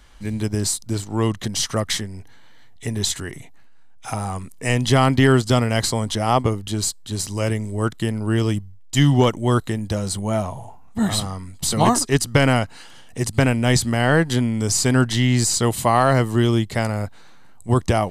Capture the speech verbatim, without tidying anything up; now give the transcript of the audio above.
into this this road construction industry. Um, and John Deere has done an excellent job of just, just letting Wirtgen really do what Wirtgen does well. Um, so Smart. it's it's been a it's been a nice marriage, and the synergies so far have really kind of worked out